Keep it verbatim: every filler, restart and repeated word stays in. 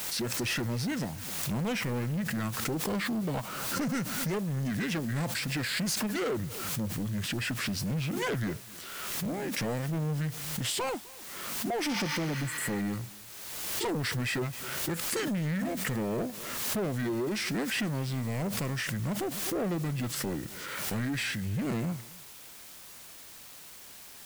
Я в ще вызывал. А начальник, я кто кажу, ma. Ja bym nie wiedział, ja przecież wszystko wiem. No bo nie chciał się przyznać, że nie wie. No i Czarny mówi, wiesz co? Może to pole być twoje. Załóżmy się, jak ty mi jutro powiesz, jak się nazywa ta roślina, to pole będzie twoje. A jeśli nie,